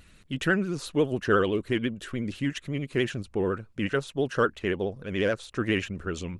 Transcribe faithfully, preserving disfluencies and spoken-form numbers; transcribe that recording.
You turn to the swivel chair located between the huge communications board, the adjustable chart table, and the astrogation prism,